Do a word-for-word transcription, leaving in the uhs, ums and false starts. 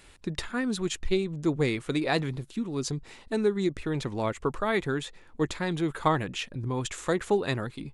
The times which paved the way for the advent of feudalism and the reappearance of large proprietors were times of carnage and the most frightful anarchy.